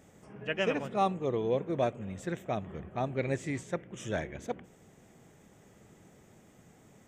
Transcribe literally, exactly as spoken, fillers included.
जगह में सिर्फ काम करो और कोई बात नहीं, सिर्फ काम करो। काम करने से सब कुछ हो जाएगा सब।